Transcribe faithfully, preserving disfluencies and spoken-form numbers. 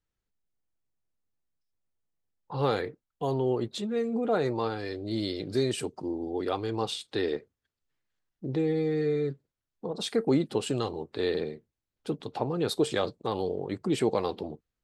はい。あの、一年ぐらい前に前職を辞めまして、で、私結構いい年なので、ちょっとたまには少しや、あの、ゆっくりしようかなと思っ